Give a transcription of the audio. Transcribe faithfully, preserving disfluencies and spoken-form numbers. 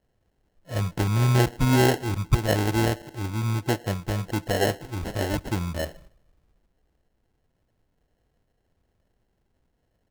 Antonomatua enperadoreak eginiko kantanketa bat ezagutzen da.